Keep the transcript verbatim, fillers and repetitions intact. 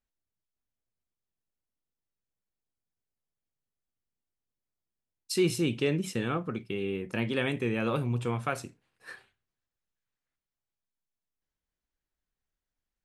Sí, sí, ¿quién dice, no? Porque tranquilamente de a dos es mucho más fácil.